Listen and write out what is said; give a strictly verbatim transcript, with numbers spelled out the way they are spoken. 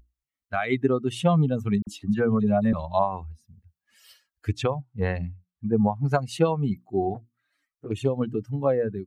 나이 들어도 시험이라는 소리는 진절머리 나네요. 아, 했습니다. 그쵸? 예. 근데 뭐 항상 시험이 있고 또 시험을 또 통과해야 되고